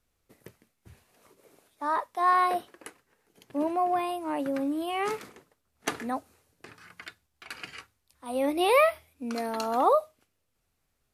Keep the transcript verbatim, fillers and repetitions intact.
Shot guy? Boomerang, are you in here? Nope. Are you in here? No.